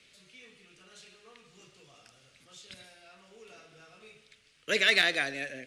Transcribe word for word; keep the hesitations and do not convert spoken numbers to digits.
רגע, רגע, רגע.